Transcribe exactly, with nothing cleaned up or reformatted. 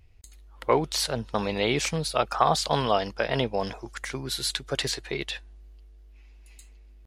Votes and nominations are cast online by anyone who chooses to participate.